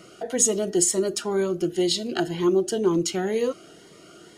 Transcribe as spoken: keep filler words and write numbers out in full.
He represented the senatorial division of Hamilton, Ontario.